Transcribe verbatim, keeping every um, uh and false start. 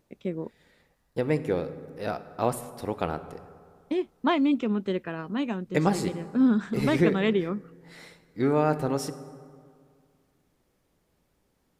敬語。いや、免許、いや、合わせて取ろうかなって。え、前免許持ってるから、前が運転え、マジしてあげる。うん、バイク乗れるよ。うわー、楽し